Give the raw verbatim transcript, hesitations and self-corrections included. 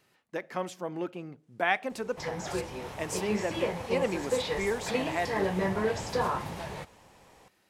that comes from looking back into the past and seeing that the enemy was fierce and had a member of staff.